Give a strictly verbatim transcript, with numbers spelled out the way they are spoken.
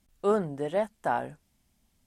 underrättar